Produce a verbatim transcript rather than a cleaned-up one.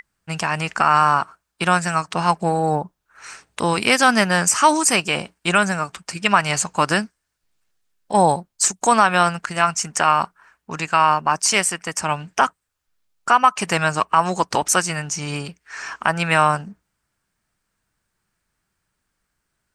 게 아닐까, 이런 생각도 하고, 또 예전에는 사후세계, 이런 생각도 되게 많이 했었거든? 어, 죽고 나면 그냥 진짜 우리가 마취했을 때처럼 딱 까맣게 되면서 아무것도 없어지는지, 아니면,